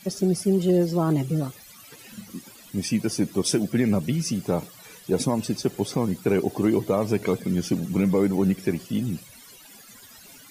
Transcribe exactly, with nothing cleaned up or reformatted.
Já si myslím, že zlá nebyla. Myslíte si, to se úplně nabízí, ta... Já jsem vám sice poslal některé okruhy otázek, ale mě se budeme bavit o některých jiných.